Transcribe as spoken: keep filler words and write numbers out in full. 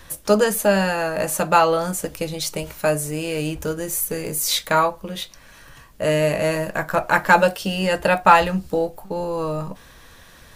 Toda essa, essa balança que a gente tem que fazer aí, todos esse, esses cálculos, é, é, acaba que atrapalha um pouco